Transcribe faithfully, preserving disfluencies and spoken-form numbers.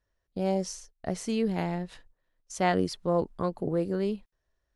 Yes, I see you have, sadly spoke Uncle Wiggily.